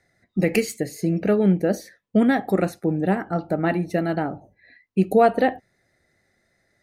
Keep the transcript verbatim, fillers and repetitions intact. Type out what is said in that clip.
D'aquestes cinc preguntes, una correspondrà al temari general i quatre